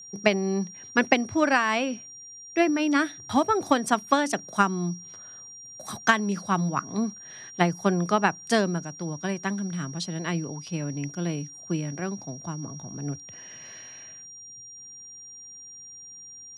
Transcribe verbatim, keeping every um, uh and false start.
เป็นมันเป็นผู้ร้ายด้วยไหมนะเพราะบางคนซัฟเฟอร์จากความการมีความหวังหลายคนก็แบบเจอมากับตัวก็เลยตั้งคำถามเพราะฉะนั้น Are you okay วันนี้ก็เลยคุยเรื่องของความหวังของมนุษย์